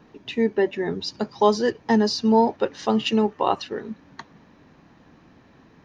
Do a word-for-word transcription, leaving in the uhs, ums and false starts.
two bedrooms, a closet, and a small but functional bathroom.